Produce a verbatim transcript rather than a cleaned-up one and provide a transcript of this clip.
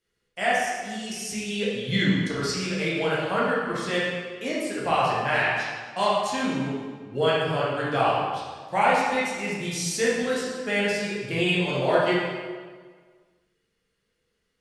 S E C U to receive a one hundred percent instant deposit match up to one hundred dollars. PrizePicks is the simplest fantasy game on the market.